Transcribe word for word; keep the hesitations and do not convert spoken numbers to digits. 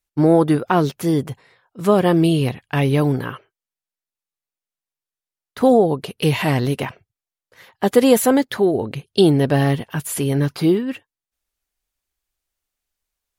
Må du alltid vara mer Iona. Tåg är härliga. Att resa med tåg innebär att se natur,